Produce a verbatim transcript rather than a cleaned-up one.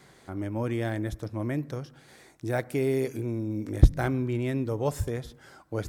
La memoria en estos momentos, ya que mmm, están viniendo voces o